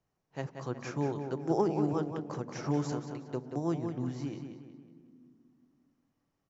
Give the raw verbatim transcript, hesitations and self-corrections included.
Have control. The more you want to control something, the more you lose it.